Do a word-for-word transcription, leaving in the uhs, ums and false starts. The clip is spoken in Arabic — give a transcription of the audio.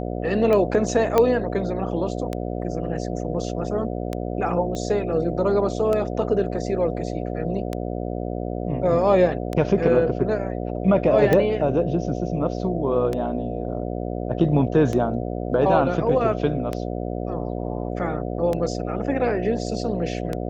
لانه لو كان سيء قوي انا كان زمان خلصته، كان زمان هسيبه في النص مثلا. لا هو مش سيء لهذه الدرجه، بس هو يفتقد الكثير والكثير، فاهمني؟ اه, مم. آه يعني كفكره آه كفكره فلا- اما اه كاداء، يعني اداء جيسون ستاثام نفسه آه، يعني آه، اكيد ممتاز يعني، بعيدا اه عن لا فكره هو الفيلم نفسه. اه آه، فعلا هو ممثل على فكره. جيسون ستاثام مش من